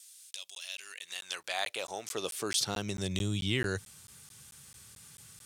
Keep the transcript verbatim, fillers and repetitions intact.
doubleheader, and then they're back at home for the first time in the new year.